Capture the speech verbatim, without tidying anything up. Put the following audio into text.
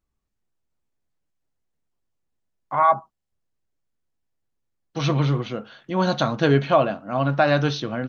啊，不是不是不是，因为她长得特别漂亮，然后呢，大家都喜欢